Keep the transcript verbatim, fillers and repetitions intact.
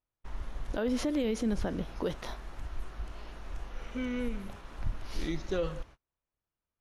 A veces sale y a veces no sale, cuesta. Listo.